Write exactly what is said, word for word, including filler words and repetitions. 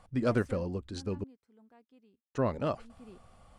The other fellow looked as though strong enough.